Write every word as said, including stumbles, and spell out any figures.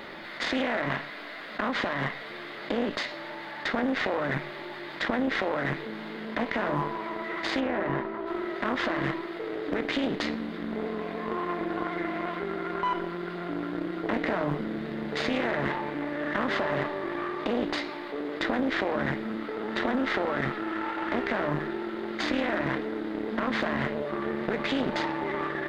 Sierra Alpha eight twenty-four twenty-four Echo Sierra Alpha. Repeat. Echo Sierra Alpha eight twenty-four twenty-four Echo Sierra Alpha. Repeat.